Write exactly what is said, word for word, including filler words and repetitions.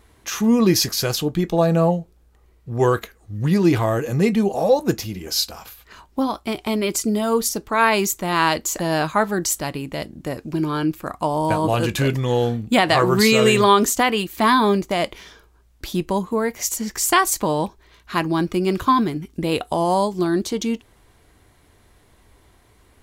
truly successful people I know work really hard, and they do all the tedious stuff. Well, and it's no surprise that the Harvard study that, that went on for all that longitudinal, the, the, yeah, that Harvard really study. long study found that people who are successful had one thing in common. They all learned to do